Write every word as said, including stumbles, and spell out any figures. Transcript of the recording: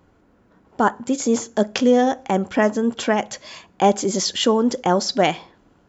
but this is A clear and present threat as is shown elsewhere